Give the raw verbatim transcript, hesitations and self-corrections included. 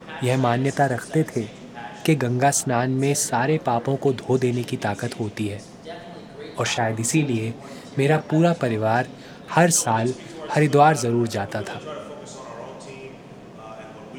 यह मान्यता रखते थे कि गंगा स्नान में सारे पापों को धो देने की ताकत होती है और शायद इसीलिए मेरा पूरा परिवार हर साल हरिद्वार ज़रूर जाता था।